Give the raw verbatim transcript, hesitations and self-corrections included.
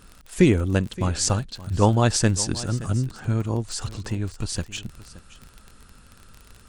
Fear lent my sight and all my senses an unheard-of subtlety of perception.